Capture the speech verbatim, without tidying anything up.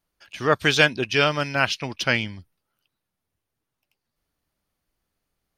to represent the German national team.